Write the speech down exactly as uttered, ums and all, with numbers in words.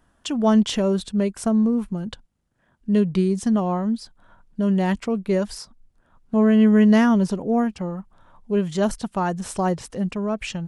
one chose to make some movement. No deeds in arms, no natural gifts, nor any renown as an orator would have justified the slightest interruption.